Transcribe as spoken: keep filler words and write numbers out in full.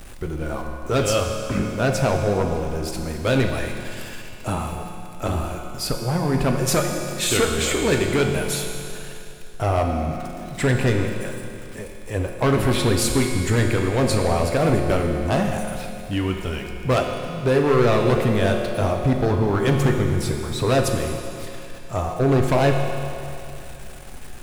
Spit it out. That's yeah. that's how horrible it is to me. But anyway, uh, uh, so why were we talking about? So sure, sur- yeah. surely to goodness, um, drinking an artificially sweetened drink every once in a while has got to be better than that. You would think. But they were uh, looking at uh, people who were infrequent consumers. So that's me. Uh, only five